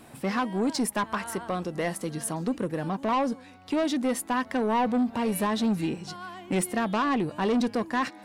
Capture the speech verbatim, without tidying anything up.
Ferragutti está participando desta edição do programa Aplauso, que hoje destaca o álbum Paisagem Verde. Nesse trabalho, além de tocar